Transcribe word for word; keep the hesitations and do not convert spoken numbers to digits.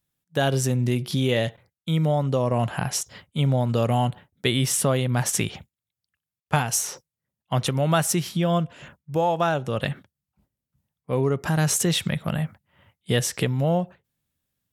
در زندگی ایمانداران هست، ایمانداران به عیسی مسیح. پس آنچه ما مسیحیان باور داریم و او را پرستش میکنیم یه است که ما